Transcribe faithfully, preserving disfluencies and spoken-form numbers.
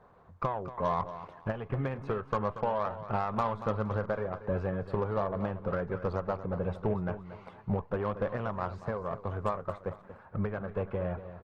kaukaa. Eli mentor from afar. Ää, mä uskon semmoiseen periaatteeseen, että sulla on hyvä olla mentoreita, jotta sä välttämättä edes tunne, mutta joiden elämää sä seuraa tosi tarkasti, mitä ne tekee,